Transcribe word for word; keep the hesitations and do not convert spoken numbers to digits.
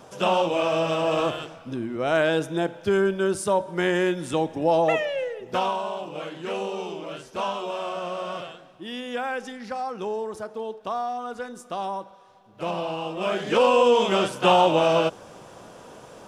Douwe, nu is Neptunus op mijn zo kwaad. Douwe, jongens, douwe. Hij is in jaloers, het totaal is in staat. Douwe, jongens, douwe.